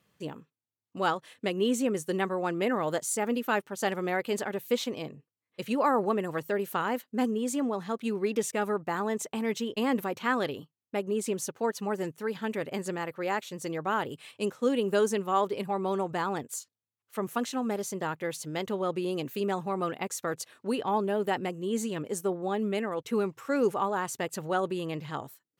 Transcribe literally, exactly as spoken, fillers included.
Magnesium. Well, magnesium is the number one mineral that seventy-five percent of Americans are deficient in. If you are a woman over thirty-five, magnesium will help you rediscover balance, energy, and vitality. Magnesium supports more than three hundred enzymatic reactions in your body, including those involved in hormonal balance. From functional medicine doctors to mental well-being and female hormone experts, we all know that magnesium is the one mineral to improve all aspects of well-being and health.